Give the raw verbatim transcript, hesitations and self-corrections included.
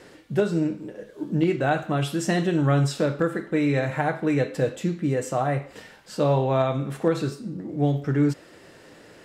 It doesn't need that much. This engine runs uh, perfectly uh, happily at uh, two P S I, so um, of course it won't produce